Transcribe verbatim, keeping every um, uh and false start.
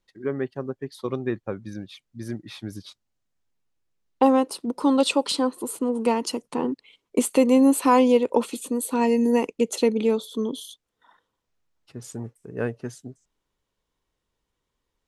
Çevre mekanda pek sorun değil tabii bizim için, bizim işimiz için. Evet, bu konuda çok şanslısınız gerçekten. İstediğiniz her yeri ofisiniz haline getirebiliyorsunuz. Kesinlikle. Yani kesinlikle.